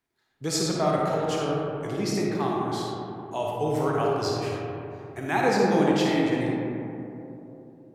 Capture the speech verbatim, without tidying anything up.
This is about a culture, at least in Congress, of overt opposition. And that isn't going to change any